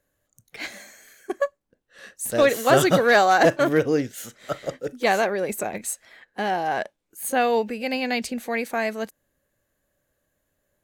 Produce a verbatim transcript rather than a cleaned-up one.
So that it sucks. Was a gorilla. That really sucks. Yeah, that really sucks. Uh, so beginning in nineteen forty-five, let's